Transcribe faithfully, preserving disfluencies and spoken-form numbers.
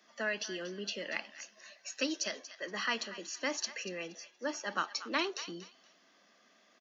Authority on Meteorites stated that the height of its first appearance was about ninety.